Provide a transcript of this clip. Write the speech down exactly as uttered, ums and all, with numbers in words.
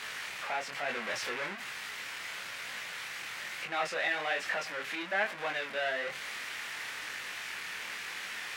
classify the rest of them. You can also analyze customer feedback. One of the